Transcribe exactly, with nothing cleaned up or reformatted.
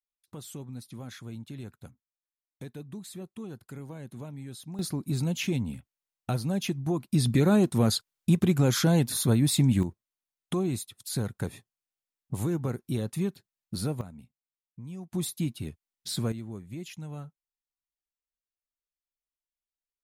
способность вашего интеллекта. Это Дух Святой открывает вам ее смысл и значение, а значит, Бог избирает вас и приглашает в свою семью, то есть в церковь. Выбор и ответ за вами. Не упустите своего вечного